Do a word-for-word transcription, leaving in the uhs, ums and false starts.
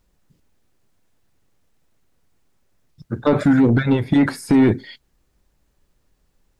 C'est pas toujours bénéfique. C'est